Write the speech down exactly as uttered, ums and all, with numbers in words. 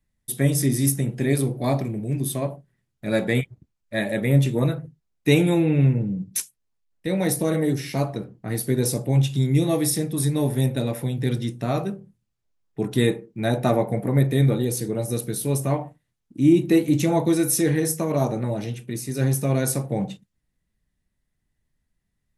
Pensa, existem três ou quatro no mundo só. Ela é bem, é, é bem antigona. Tem um, tem uma história meio chata a respeito dessa ponte, que em mil novecentos e noventa ela foi interditada, porque, né, estava comprometendo ali a segurança das pessoas e tal, e, te, e tinha uma coisa de ser restaurada. Não, a gente precisa restaurar essa ponte.